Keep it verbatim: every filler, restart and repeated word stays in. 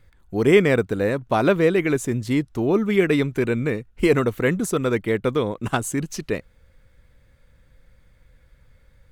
ஒரே நேரத்துல பல வேலைகள செஞ்சு தோல்வியடையும் திறன்னு என்னோட ஃப்ரெண்ட் சொன்னத கேட்டதும் நான் சிரிச்சுட்டேன்.